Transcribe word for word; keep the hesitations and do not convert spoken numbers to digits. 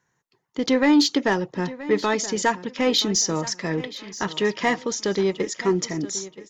The deranged developer revised his application source code after a careful study of its contents.